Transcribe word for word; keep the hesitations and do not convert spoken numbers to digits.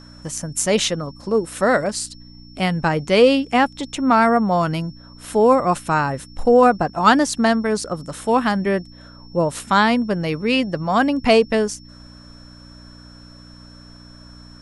the sensational clue first, and by day after tomorrow morning, four or five poor but honest members of the four hundred will find when they read the morning papers